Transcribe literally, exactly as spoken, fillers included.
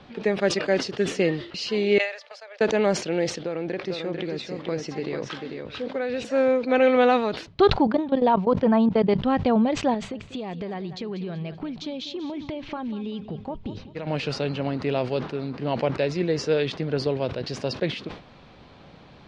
putem face ca cetățeni. Și e responsabilitatea noastră, nu este doar un drept, și o obligație, consider eu. Și încurajez să meargă lumea la vot. Tot cu gândul la vot înainte de toate, au mers la secția de la Liceul Ion Neculce și multe familii cu copii. Eram așa să ajungem mai întâi la vot în prima parte a zilei, să știm rezolvat acest aspect și tu.